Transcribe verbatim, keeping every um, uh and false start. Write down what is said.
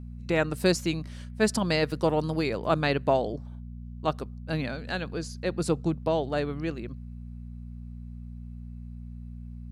down. The first thing, first time I ever got on the wheel, I made a bowl, like a, you know, and it was it was a good bowl. They were really